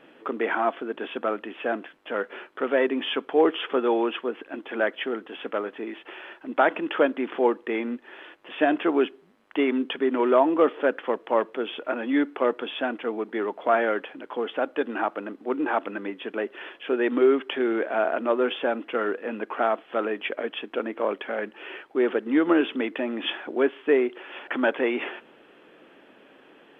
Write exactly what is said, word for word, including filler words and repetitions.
on behalf of the Disability Centre, providing supports for those with intellectual disabilities. And back in twenty fourteen, the centre was deemed to be no longer fit for purpose, and a new purpose centre would be required. And of course that didn't happen, it wouldn't happen immediately, so they moved to uh, another centre in the Craft Village outside Donegal town. We have had numerous meetings with the committee